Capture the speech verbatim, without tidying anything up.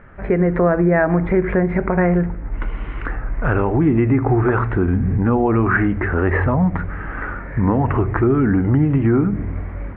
¿Tiene todavía mucha influencia para él? Alors oui, les découvertes neurologiques récentes montrent que le milieu